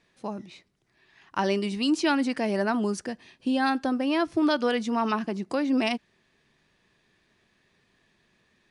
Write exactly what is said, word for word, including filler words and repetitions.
Forbes. Além dos vinte anos de carreira na música, Rihanna também é a fundadora de uma marca de cosméticos